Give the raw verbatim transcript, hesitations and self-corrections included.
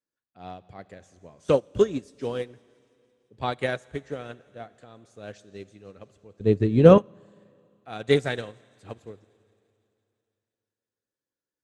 uh, podcast as well. So please join the podcast, patreon.com slash the Daves you know to help support the Daves that you know. Uh, Daves I know to help support